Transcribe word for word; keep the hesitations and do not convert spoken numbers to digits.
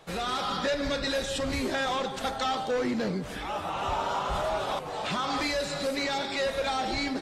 रात दिन मजलिस सुनी है और थका कोई नहीं। हम भी इस दुनिया के इब्राहिम